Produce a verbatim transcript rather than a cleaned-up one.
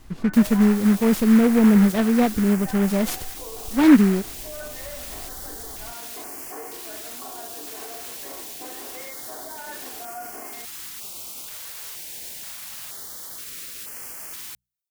He continued in a voice that no woman has ever yet been able to resist. When do you...